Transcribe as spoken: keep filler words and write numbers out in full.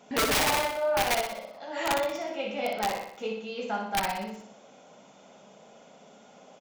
I know right her foundation can get like cakey sometimes